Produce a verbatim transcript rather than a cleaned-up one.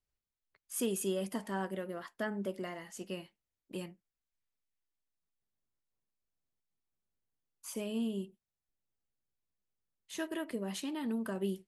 Sí, sí, esta estaba creo que bastante clara, así que bien. Sí, yo creo que ballena nunca vi.